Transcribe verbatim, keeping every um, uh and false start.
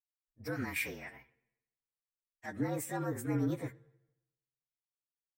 до нашей эры. Одна из самых знаменитых